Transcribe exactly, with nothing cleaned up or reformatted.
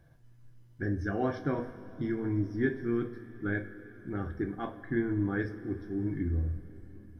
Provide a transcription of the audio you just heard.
Wenn Sauerstoff ionisiert wird, bleibt nach dem Abkühlen meist Oton über.